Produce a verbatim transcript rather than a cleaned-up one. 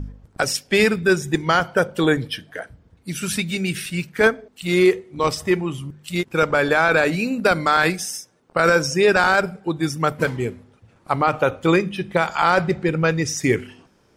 as perdas de Mata Atlântica. Isso significa que nós temos que trabalhar ainda mais para zerar o desmatamento. A Mata Atlântica há de permanecer.